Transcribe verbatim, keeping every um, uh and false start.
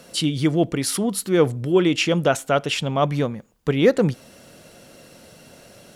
его присутствие в более чем достаточном объеме. При этом